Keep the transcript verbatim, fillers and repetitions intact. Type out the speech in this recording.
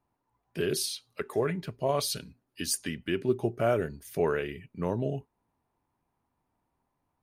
This, according to Pawson, is the biblical pattern for a normal